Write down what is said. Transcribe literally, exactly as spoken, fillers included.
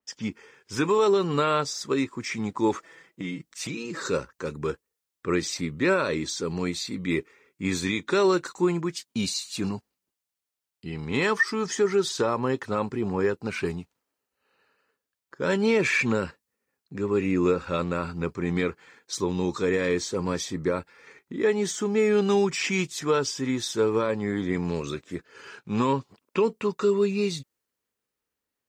забывала нас, своих учеников, и тихо, как бы про себя и самой себе, изрекала какую-нибудь истину, имевшую все же самое к нам прямое отношение. «Конечно, — говорила она, например, словно укоряя сама себя, — я не сумею научить вас рисованию или музыке, но тот, у кого есть